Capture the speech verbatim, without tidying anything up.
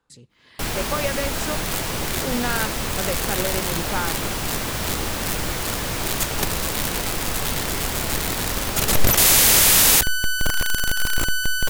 Sì. E poi adesso una... vabbè, parleremo di Parma.